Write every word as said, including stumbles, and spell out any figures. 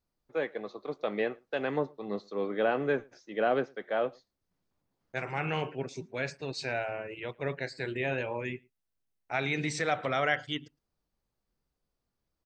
de que nosotros también tenemos pues, nuestros grandes y graves pecados. Hermano, por supuesto, o sea, yo creo que hasta el día de hoy alguien dice la palabra hit